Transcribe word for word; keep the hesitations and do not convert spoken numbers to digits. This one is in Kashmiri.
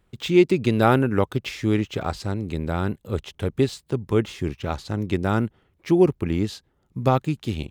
چھِ ییٚتہِ گِنٛدان لۄکٕٹۍ شُرۍ چھِ آسان گِنٛدان أچھ تھٔپِس تہٕ بٔڑۍ شُرۍ چھِ آسان گِنٛدان چور پُلیٖس باقٕے کہیٖنۍ۔